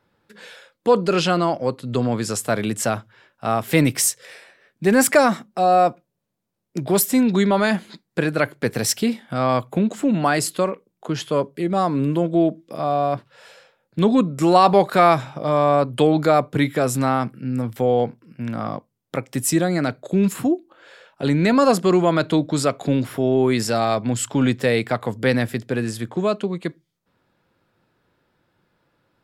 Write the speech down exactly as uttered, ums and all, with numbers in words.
поддржано од домови за стари лица а, Феникс. Денеска а, гостин го имаме Предраг Петрески, а, кунг-фу мајстор кој што има многу а, многу длабока, а, долга приказна во а, практицирање на кунг-фу, али нема да зборуваме толку за кунг-фу и за мускулите и каков бенефит предизвикува, туку ќе